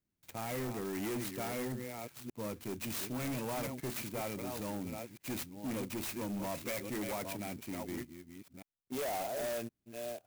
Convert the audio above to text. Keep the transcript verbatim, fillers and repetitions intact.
tired, or he is tired, but uh, just swinging a lot of pitches out of the zone, just, you know, just from uh, back here watching on T V. Yeah, and uh,